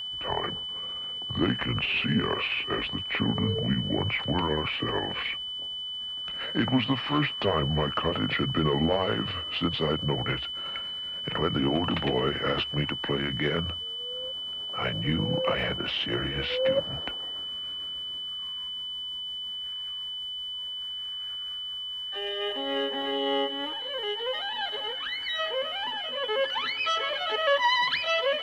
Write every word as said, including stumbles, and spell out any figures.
time, they can see us as the children we once were ourselves. It was the first time my cottage had been alive since I'd known it, and when the older boy asked me to play again, I knew I had a serious student.